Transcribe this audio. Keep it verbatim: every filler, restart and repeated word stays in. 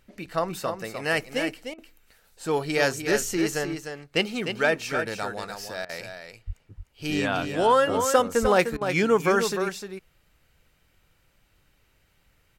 become something. something. And I think, and I think so. He so has he this, has season, this season. Then he then redshirted. I want to say. say he yeah, yeah. won yeah. something, something like, like university. university.